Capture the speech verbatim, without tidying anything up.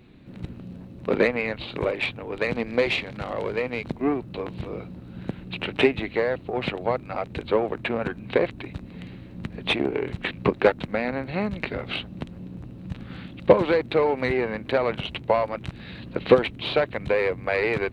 with any installation or with any mission or with any group of uh, strategic air force or whatnot that's over two hundred fifty, that you uh, got the man in handcuffs. Suppose they told me in the intelligence department the first, second day of May that